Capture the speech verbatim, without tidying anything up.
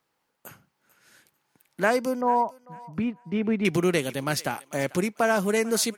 ライブの ディーブイディー ブルーレイが出ました、えー、プリパラフレンドシッ